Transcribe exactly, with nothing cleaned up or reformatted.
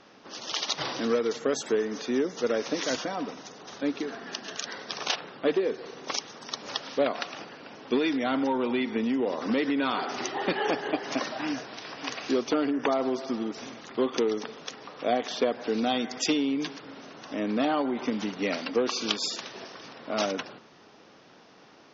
and rather frustrating to you, but I think I found them. Thank you. I did. Well, believe me, I'm more relieved than you are. Maybe not. You'll turn your Bibles to the book of Acts chapter nineteen, and now we can begin. Verses uh,